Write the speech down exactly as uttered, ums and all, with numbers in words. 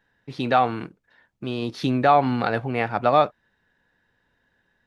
คิงดอมมีคิงดอมอะไรพวกเนี้ยครับแล้วก็